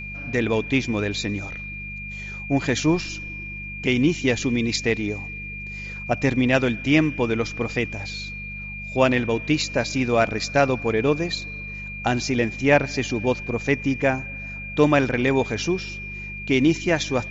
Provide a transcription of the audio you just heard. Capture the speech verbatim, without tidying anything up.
del bautismo del Señor. Un Jesús que inicia su ministerio. Ha terminado el tiempo de los profetas. Juan el Bautista ha sido arrestado por Herodes. Al silenciarse su voz profética, toma el relevo Jesús, que inicia su actividad